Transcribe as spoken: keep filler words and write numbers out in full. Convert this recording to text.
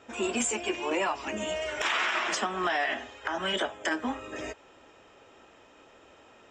일 있을 게 뭐예요, 어머니? 정말 아무 일 없다고?